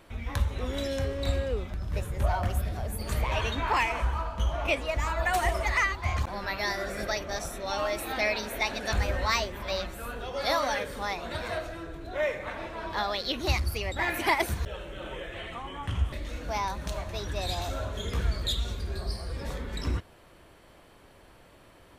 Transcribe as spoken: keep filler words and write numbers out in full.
Ooh, this is always the most exciting part because you don't know what's gonna happen. Oh my god, this is like the slowest thirty seconds of my life. They still are playing. Oh wait, you can't see what that says. Well, they did it.